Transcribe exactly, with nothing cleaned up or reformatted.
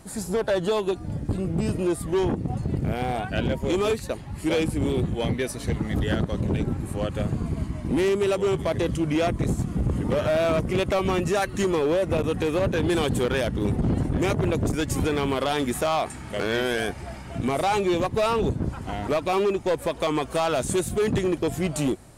Ofisi zote jogo business bro. Ah, alafu imaisha kirahisi bro. Waambie social media yako akidai kukufuata. Mimi labda nipate two D artist. Eh, wakileta manjati ma weather zote zote mimi nawachorea tu. Mimi napenda kucheza cheza na marangi sawa. Eh, marangi wako yangu. Wako yangu niko paka makala, face painting niko fiti.